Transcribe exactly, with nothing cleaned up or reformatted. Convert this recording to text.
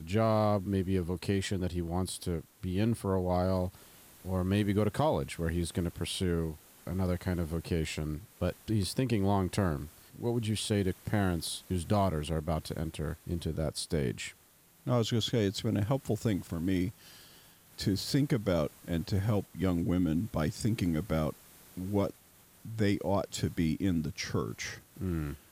job, maybe a vocation that he wants to be in for a while, or maybe go to college where he's going to pursue another kind of vocation, but he's thinking long term. What would you say to parents whose daughters are about to enter into that stage? I was going to say it's been a helpful thing for me to think about and to help young women by thinking about what they ought to be in the church. Mm.